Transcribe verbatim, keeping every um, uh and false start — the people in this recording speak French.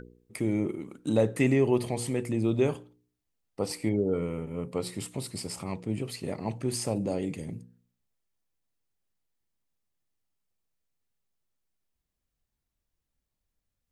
que la télé retransmette les odeurs, parce que, euh, parce que je pense que ça serait un peu dur, parce qu'il est un peu sale Daryl quand même.